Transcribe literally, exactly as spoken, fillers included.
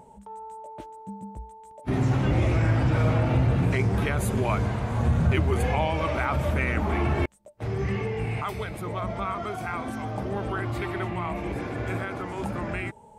And guess what? It was all about family. I went to my mama's house on cornbread chicken and waffles and had the most amazing